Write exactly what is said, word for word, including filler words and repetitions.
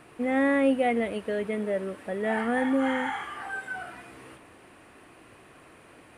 Na, higa lang ikaw dyan, laro ka lang, ano.